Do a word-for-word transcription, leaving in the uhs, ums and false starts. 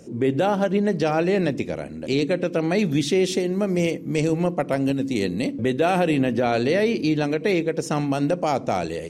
බෙදා හරින ජාලය නැති කරන්න. ඒකට තමයි විශේෂයෙන්ම මේ මෙහෙයුම පටන් ගන්න තියෙන්නේ. බෙදා හරින ජාලයයි ඊළඟට ඒකට සම්බන්ධ පාතාලයයි.